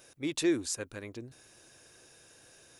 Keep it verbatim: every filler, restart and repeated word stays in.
Me too, said Pennington.